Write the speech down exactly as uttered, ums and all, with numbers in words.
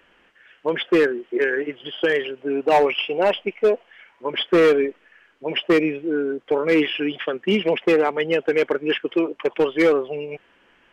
vamos ter uh, exibições de, de aulas de ginástica, vamos ter, vamos ter uh, torneios infantis, vamos ter amanhã também a partir das catorze horas um